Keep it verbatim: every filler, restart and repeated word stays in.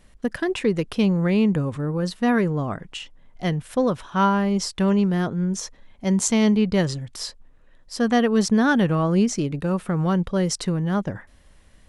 The country the king reigned over was very large, and full of high, stony mountains and sandy deserts, so that it was not at all easy to go from one place to another.